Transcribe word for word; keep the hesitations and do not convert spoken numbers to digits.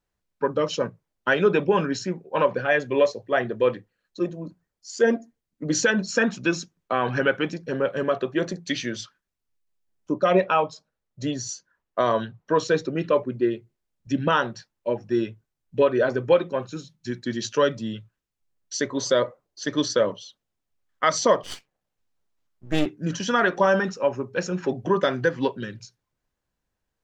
production. And you know the bone receive one of the highest blood supply in the body. So it will send, will be sent, sent to this um, hematopoietic, hematopoietic tissues to carry out this um, process to meet up with the demand of the body as the body continues to, to destroy the sickle cell sickle cells. As such, the nutritional requirements of a person for growth and development